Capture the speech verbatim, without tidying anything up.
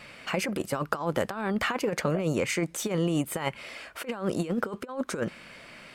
还是比较高的。当然，他这个承认也是建立在非常严格标准